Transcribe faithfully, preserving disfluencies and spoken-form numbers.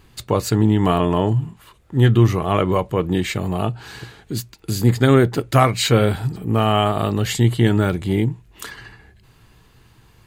z płacę minimalną, niedużo, ale była podniesiona. Zniknęły tarcze na nośniki energii.